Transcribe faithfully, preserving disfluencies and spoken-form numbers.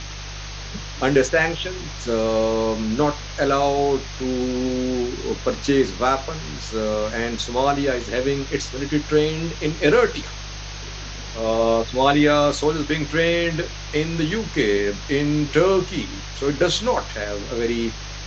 Under sanctions, um, not allowed to purchase weapons, uh, and Somalia is having its military trained in Eritrea. Uh, Somalia soldiers being trained in the U K, in Turkey, so it does not have a very